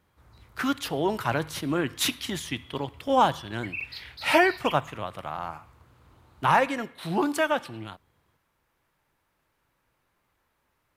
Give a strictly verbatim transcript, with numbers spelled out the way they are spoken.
그 좋은 가르침을 지킬 수 있도록 도와주는 헬퍼가 필요하더라. 나에게는 구원자가 중요하다.